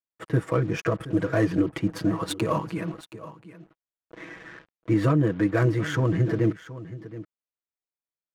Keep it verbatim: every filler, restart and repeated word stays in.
vollgestopft mit Reisenotizen aus Georgien. Die Sonne begann sich schon hinter dem